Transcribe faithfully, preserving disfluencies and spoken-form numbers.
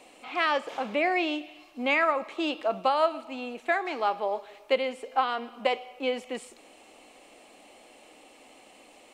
has a very narrow peak above the Fermi level that is, um, that is this